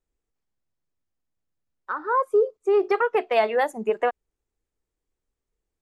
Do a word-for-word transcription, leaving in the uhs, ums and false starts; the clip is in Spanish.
Ajá, sí, sí, yo creo que te ayuda a sentirte